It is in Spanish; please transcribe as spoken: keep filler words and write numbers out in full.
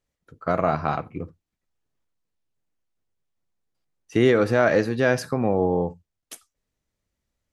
Toca rajarlo. Sí, o sea, eso ya es como,